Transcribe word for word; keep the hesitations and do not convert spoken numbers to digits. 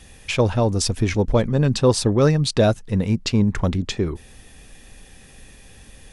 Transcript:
held this official appointment until Sir William's death in eighteen twenty-two.